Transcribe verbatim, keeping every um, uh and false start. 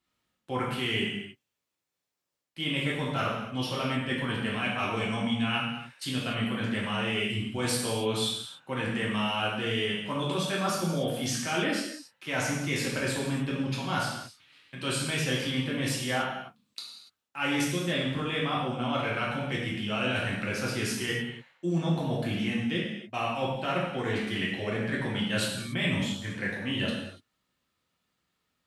porque tiene que contar no solamente con el tema de pago de nómina, sino también con el tema de impuestos, con el tema de, con otros temas como fiscales que hacen que ese precio aumente mucho más. Entonces me decía el cliente, me decía, ahí es donde hay un problema o una barrera competitiva de las empresas, y es que uno como cliente va a optar por el que le cobre, entre comillas, menos, entre comillas.